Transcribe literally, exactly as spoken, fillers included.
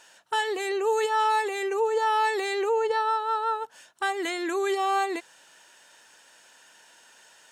Alléluia, Alléluia, Alléluia, Alléluia, Alléluia.